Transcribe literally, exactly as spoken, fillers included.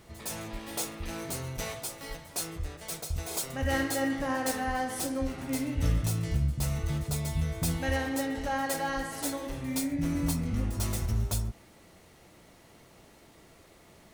Madame n'aime pas la basse non plus. Madame n'aime pas la basse non plus.